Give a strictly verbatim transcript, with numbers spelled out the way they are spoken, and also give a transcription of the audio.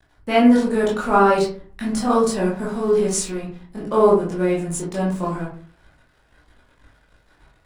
Then little Gerda cried and told her her whole history and all that the ravens had done for her.